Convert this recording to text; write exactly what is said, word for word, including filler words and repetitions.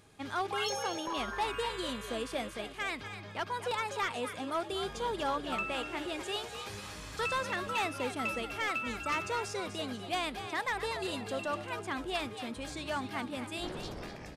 M O D 送你免费电影随选随看，遥控器按下 S M O D 就有免费看片金。周周强片随选随看，你家就是电影院。强档电影，周周看强片，全区适用看片金。